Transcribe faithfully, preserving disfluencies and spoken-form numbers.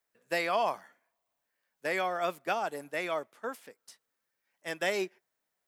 They are. They are of God, and they are perfect. And they